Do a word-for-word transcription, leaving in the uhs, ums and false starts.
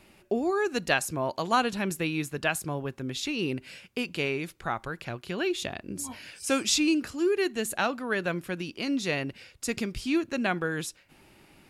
or the decimal, a lot of times they use the decimal with the machine, it gave proper calculations. Nice. So she included this algorithm for the engine to compute the numbers